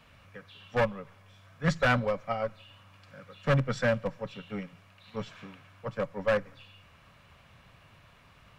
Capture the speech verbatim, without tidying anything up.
get vulnerable. This time we have had uh, twenty percent of what you're doing goes to what you're providing.